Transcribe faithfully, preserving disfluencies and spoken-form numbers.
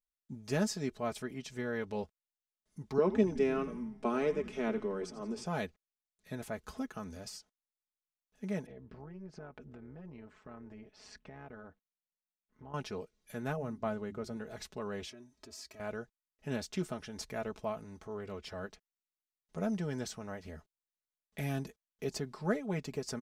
density plots for each variable broken down by the categories on the side. And if I click on this, again, it brings up the menu from the scatter module. And that one, by the way, goes under exploration to scatter. And it has two functions, scatter plot and Pareto chart. But I'm doing this one right here. And it's a great way to get some